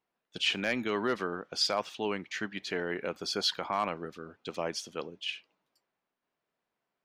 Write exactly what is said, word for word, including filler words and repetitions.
The Chenango River, a south-flowing tributary of the Susquehanna River, divides the village.